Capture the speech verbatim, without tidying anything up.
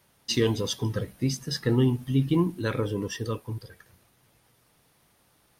Condicions als contractistes que no impliquin la resolució del contracte.